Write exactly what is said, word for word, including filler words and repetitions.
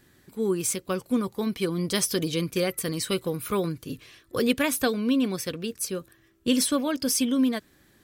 cui se qualcuno compie un gesto di gentilezza nei suoi confronti o gli presta un minimo servizio, il suo volto si illumina